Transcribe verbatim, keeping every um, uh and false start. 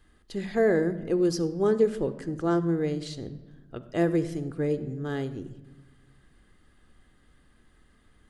To her, it was a wonderful conglomeration of everything great and mighty.